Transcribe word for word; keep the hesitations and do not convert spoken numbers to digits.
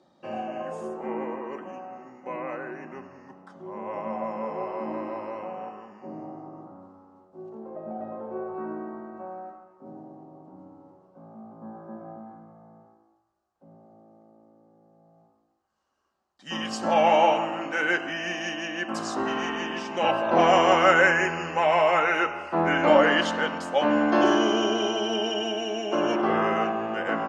Die Sonne hebt sich noch einmal leuchtend vom Boden